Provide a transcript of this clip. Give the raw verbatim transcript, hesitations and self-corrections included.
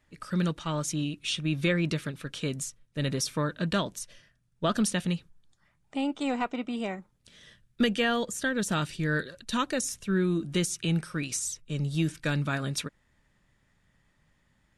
criminal policy should be very different for kids than it is for adults. Welcome, Stephanie. Thank you. Happy to be here. Miguel, start us off here. Talk us through this increase in youth gun violence.